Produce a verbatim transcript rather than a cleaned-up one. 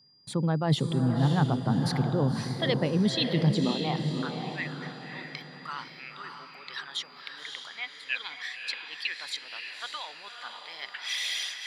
損害賠償というにはならなかったんですけれど、ただやっぱり エムシー という立場はね、あのいわゆる論点とかどういう方向で話をまとめるとかね、そういうこともチェックできる立場だったとは思ったので。